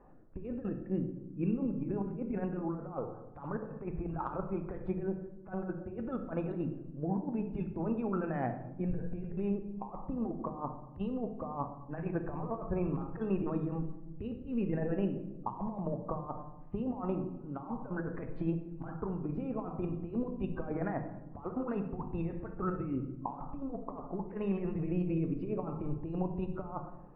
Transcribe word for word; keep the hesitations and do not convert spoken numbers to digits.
தேர்தலுக்கு இன்னும் இருபது தினங்கள் உள்ளதால் தமிழகத்தை சேர்ந்த அரசியல் கட்சிகள் தங்கள் தேர்தல் பணிகளை முழு வீச்சில் துவங்கியுள்ளன. இந்த தேர்தலில் அதிமுக, திமுக, நடிகர் கமல்ஹாசனின் மக்கள் நீதி மையம், டிடிவி தினகரனின் அமமுக, சீமானின் நாம் தமிழர் கட்சி மற்றும் விஜயகாந்தின் தேமுதிக என பல்முனை போட்டி ஏற்பட்டுள்ளது. அதிமுக கூட்டணியில் இருந்து வெளியேறிய விஜயகாந்தின் தேமுதிக